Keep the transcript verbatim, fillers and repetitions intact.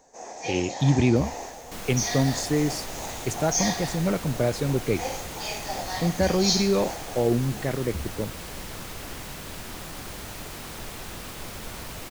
eh, híbrido. Entonces, estaba como que haciendo la comparación de, ok, un carro híbrido o un carro eléctrico.